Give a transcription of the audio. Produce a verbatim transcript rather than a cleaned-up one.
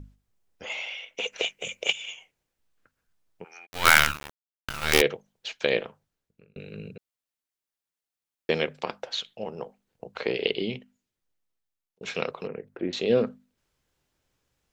Eh, eh, eh, eh. Bueno, a ver, espera. Mm, Tener patas o no. Ok. Funcionar con electricidad.